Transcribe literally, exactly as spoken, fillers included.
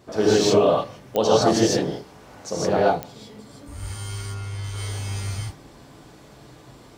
退休了，我想谢谢你，怎么样？